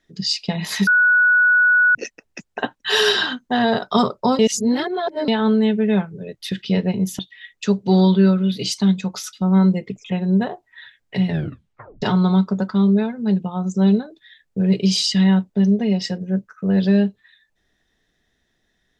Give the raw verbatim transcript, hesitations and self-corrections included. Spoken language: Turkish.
şikayet. Ee, O, o yüzden de anlayabiliyorum, böyle Türkiye'de insan çok boğuluyoruz, işten çok sık falan dediklerinde e, anlamakla da kalmıyorum. Hani bazılarının böyle iş hayatlarında yaşadıkları